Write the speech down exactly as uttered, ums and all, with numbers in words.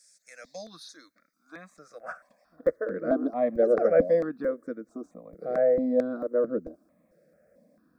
in a bowl of soup. This is a lot. I've, I've never heard that. It's one of my favorite jokes, and it's so silly. I, uh, I've never heard that.